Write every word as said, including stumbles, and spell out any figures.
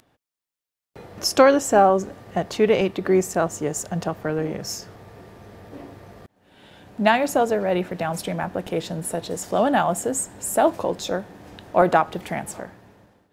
Store the cells at two to eight degrees Celsius until further use. Now your cells are ready for downstream applications such as flow analysis, cell culture, or adoptive transfer.